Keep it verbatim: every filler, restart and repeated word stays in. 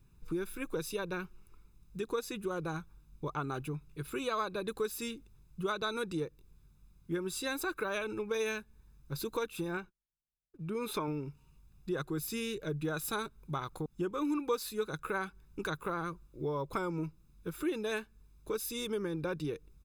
fu efiri kwasiada de kosi dwoada wɔ anadwo. Efiri yawada de kosi dwoada no de wiemhyia nsakraya no bɛyɛ asukɔtwea dunson de akosi aduasa baako. Yɛbɛhunu bosuo kakra nkakra wɔ kwan mu. Efiri nɛ kosi memenda de